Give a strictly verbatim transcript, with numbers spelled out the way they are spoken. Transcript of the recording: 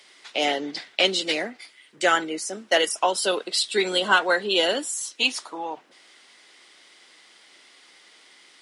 and engineer, John Newsom, that it's also extremely hot where he is. He's cool.